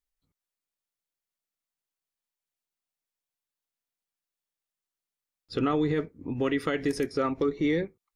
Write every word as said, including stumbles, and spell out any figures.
So now we have modified this example here.